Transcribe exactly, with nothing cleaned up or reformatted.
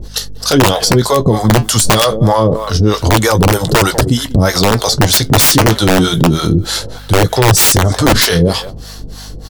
Très bien. Vous savez quoi, quand vous dites tout ça, moi, je regarde en même temps le prix, par exemple, parce que je sais que le sirop de, de, de la Comte, c'est un peu cher.